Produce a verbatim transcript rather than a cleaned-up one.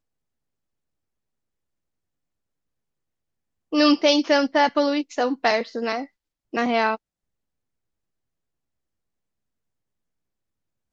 Não tem tanta poluição perto, né? Na real.